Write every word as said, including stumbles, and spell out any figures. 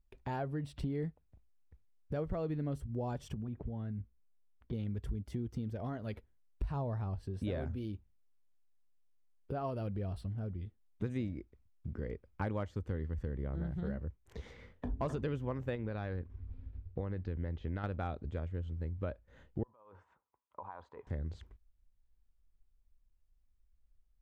average tier, that would probably be the most watched week one game between two teams that aren't like powerhouses. That yeah. would be. Oh, that would be awesome. That would be. That'd be great. I'd watch the thirty for thirty on mm-hmm. that forever. Also, there was one thing that I wanted to mention, not about the Josh Rosen thing, but we're both Ohio State fans.